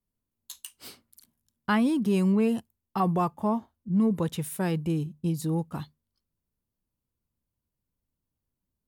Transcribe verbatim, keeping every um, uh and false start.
Anyị ga-enwe ọgbakọ n'ụbọchị Fraịde izu ụka.